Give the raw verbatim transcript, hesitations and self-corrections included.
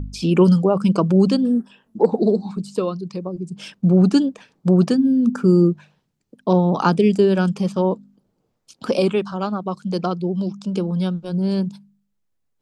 이러는 거야. 그러니까 모든 오, 오, 진짜 완전 대박이지. 모든 모든 그 어, 아들들한테서 그 애를 바라나 봐. 근데 나 너무 웃긴 게 뭐냐면은